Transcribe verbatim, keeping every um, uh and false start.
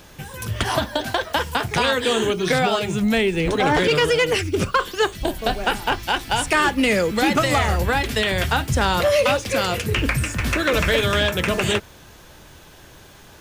Claire done with this Girl, morning. It's amazing. We're gonna because he didn't have any bottom. Scott knew. Right Keep there. Low. Right there. Up top. Up top. We're going to pay the rent in a couple minutes.